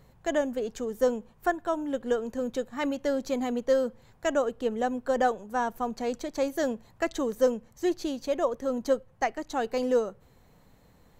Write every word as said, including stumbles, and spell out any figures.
Các đơn vị chủ rừng phân công lực lượng thường trực hai mươi tư trên hai mươi tư, các đội kiểm lâm cơ động và phòng cháy chữa cháy rừng, các chủ rừng duy trì chế độ thường trực tại các chòi canh lửa.